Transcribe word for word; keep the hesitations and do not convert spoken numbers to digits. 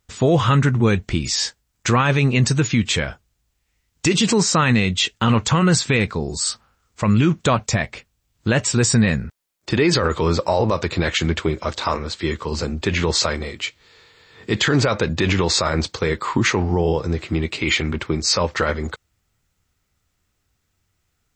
four hundred word piece, driving into the future. Digital signage and autonomous vehicles, from Loop dot tech. Let's listen in. Today's article is all about the connection between autonomous vehicles and digital signage. It turns out that digital signs play a crucial role in the communication between self-driving cars.